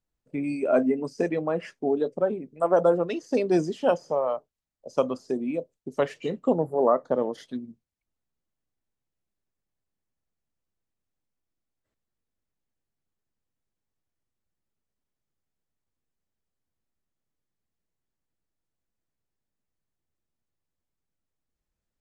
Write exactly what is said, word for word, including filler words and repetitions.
que ali não seria uma escolha para ir. Na verdade, eu nem sei ainda existe essa, essa doceria, porque faz tempo que eu não vou lá, cara. Eu acho que.